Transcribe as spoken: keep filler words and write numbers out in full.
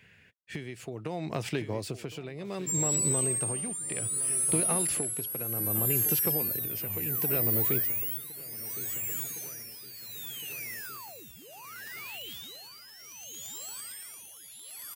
hur vi får dem att flyghavsar. För så länge man, man, man inte har gjort det, då är allt fokus på den ändan man inte ska hålla i. Det vill säga, får inte bränna med skit.